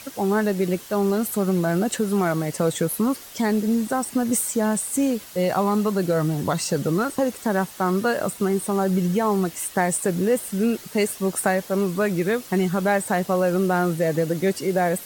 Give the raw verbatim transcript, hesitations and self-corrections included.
onlarla birlikte onların sorunlarına çözüm aramaya çalışıyorsunuz. Kendinizi aslında bir siyasi e, alanda da görmeye başladınız. Her iki taraftan da aslında insanlar bilgi almak isterse bile sizin Facebook sayfanıza girip hani haber sayfalarından ziyade ya da göç idaresi